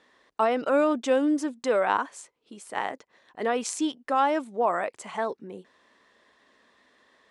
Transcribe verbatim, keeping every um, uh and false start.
"I am Earl Jones of Duras," he said, "and I seek Guy of Warwick to help me."